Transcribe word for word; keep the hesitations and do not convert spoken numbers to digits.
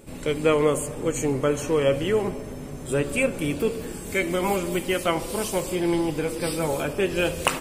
Когда у нас очень большой объем затирки, и тут, как бы, может быть, я там в прошлом фильме не рассказал, опять же,